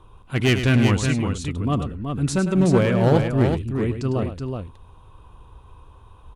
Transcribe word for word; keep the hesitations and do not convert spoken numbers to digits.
I gave ten more sequins to the mother, and sent them away all three in great delight.